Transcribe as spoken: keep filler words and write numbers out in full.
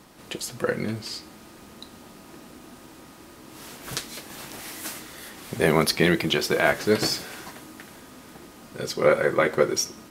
Just the brightness. And then once again we can adjust the axis. That's what I like about this